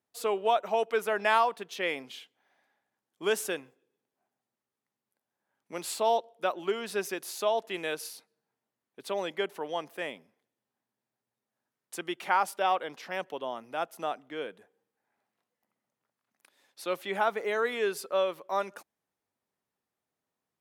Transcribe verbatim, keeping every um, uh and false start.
So what hope is there now to change? Listen, when salt that loses its saltiness, it's only good for one thing. To be cast out and trampled on. That's not good. So if you have areas of uncleanness,